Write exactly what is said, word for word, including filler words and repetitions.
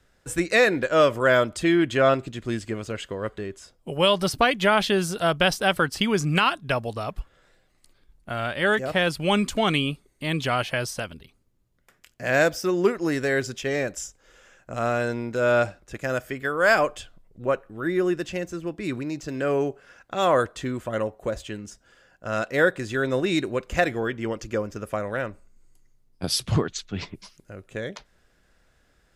It's the end of round two. John, could you please give us our score updates? Well, despite Josh's uh, best efforts, he was not doubled up. Uh, Eric yep. has one twenty, and Josh has seventy. Absolutely, there's a chance. Uh, and uh, to kind of figure out what really the chances will be, we need to know our two final questions. Uh, Eric, as you're in the lead, what category do you want to go into the final round? Uh, sports, please. Okay.